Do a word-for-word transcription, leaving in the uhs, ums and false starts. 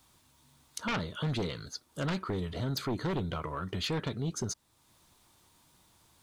Hi, I'm James, and I created hands free coding dot org to share techniques and